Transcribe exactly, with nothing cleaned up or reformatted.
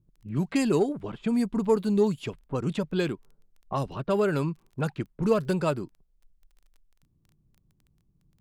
యూకేలో వర్షం ఎప్పుడు పడుతుందో ఎవ్వరూ చెప్పలేరు, ఆ వాతావరణం నాకెప్పుడూ అర్థం కాదు.